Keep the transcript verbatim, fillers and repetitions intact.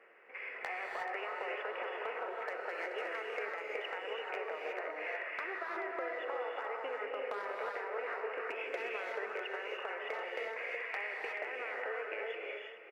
باید بگم بارش‌ها کم‌ها کم‌های پایانی هفته در کشورمون ادامه داره. اما بعد از بارش‌ها برای که این روزا فردا هوای هوا تو بیشتر مناطق کشورمون کاهش یافته، بیشتر مناطق